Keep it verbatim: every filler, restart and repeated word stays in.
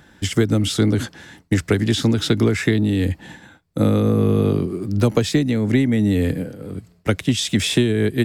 межведомственных, межправительственных соглашений. До последнего времени практически все